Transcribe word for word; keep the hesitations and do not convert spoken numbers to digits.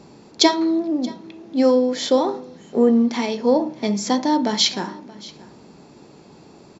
Zhang Youshuo, Woon Tai Ho and Santha Bhaskar.